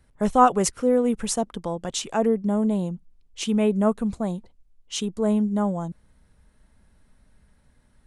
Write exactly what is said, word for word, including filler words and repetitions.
Her thought was clearly perceptible, but she uttered no name. She made no complaint. She blamed no one.